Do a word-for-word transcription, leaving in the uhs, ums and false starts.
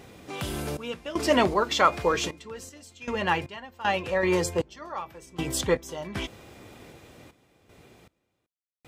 We have built in a workshop portion to assist you in identifying areas that your office needs scripts in